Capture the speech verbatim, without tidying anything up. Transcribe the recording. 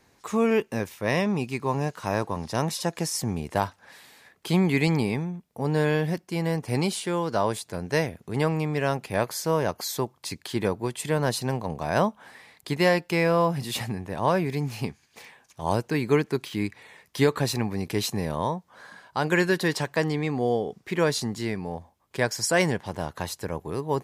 쿨 에프엠 이기광의 가요광장 시작했습니다. 김유리님, 오늘 햇띠는 데니쇼 나오시던데 은영님이랑 계약서 약속 지키려고 출연하시는 건가요? 기대할게요 해주셨는데, 아 유리님, 아 또 이걸 또 기, 기억하시는 분이 계시네요. 안 그래도 저희 작가님이 뭐 필요하신지 뭐 계약서 사인을 받아 가시더라고요.